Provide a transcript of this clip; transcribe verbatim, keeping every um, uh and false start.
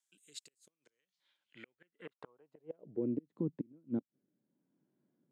Station ᱨᱮ luggage storage ᱨᱮᱭᱟᱜ ᱵᱚᱱᱫᱮᱡ ᱠᱚ ᱛᱤᱱᱟᱹᱜ ᱱᱟᱯᱟᱭ?